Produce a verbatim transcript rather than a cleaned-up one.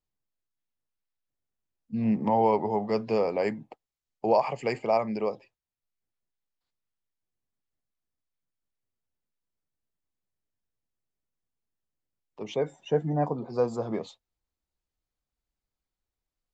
مم، هو هو بجد لعيب. هو احرف لعيب في العالم دلوقتي. طب شايف شايف مين هياخد الحذاء الذهبي اصلا؟